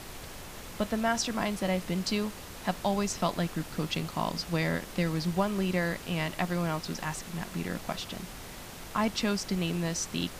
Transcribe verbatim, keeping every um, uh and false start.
But the masterminds that I've been to have always felt like group coaching calls where there was one leader and everyone else was asking that leader a question. I chose to name this the